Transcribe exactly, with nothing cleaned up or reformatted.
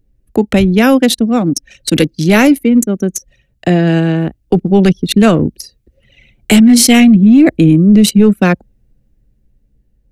Kom bij jouw restaurant. Zodat jij vindt dat het uh, op rolletjes loopt. En we zijn hierin dus heel vaak